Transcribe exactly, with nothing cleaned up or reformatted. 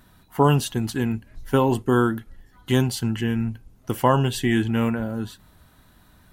For instance, in Felsberg, Gensungen, the pharmacy is known as